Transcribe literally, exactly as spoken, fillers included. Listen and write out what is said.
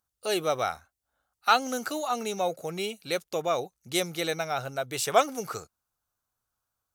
ओइ बाबा, आं नोंखौ आंनि मावख'नि लेपटपआव गेम गेलेनाङा होन्ना बेसेबां बुंखो?